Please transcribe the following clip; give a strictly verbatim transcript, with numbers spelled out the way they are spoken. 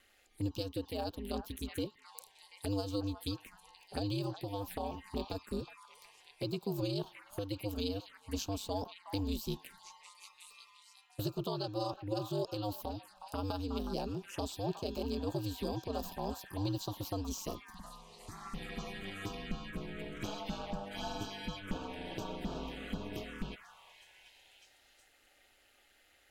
une pièce de théâtre de l'Antiquité, un oiseau mythique, un livre pour enfants, mais pas que, et découvrir, redécouvrir des chansons et musiques. Nous écoutons d'abord L'oiseau et l'enfant par Marie-Myriam, chanson qui a gagné l'Eurovision pour la France en mille neuf cent soixante-dix-sept.